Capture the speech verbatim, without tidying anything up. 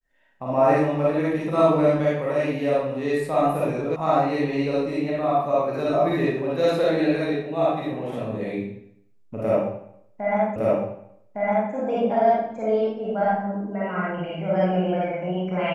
हमारे नंबर पे कितना हुआ इम्पैक्ट पड़ा है ये आप मुझे इसका आंसर दे दो। हाँ ये मेरी गलती नहीं है, मैं आपका रिजल्ट अभी दे दूंगा, जस्ट अभी लड़का लिखूंगा, आपकी प्रमोशन हो जाएगी। बताओ। सर बताओ। सर तो देख, अगर चलिए एक बात हम मैं मान ही लेती हूँ, अगर मेरी वजह से ये क्लाइंट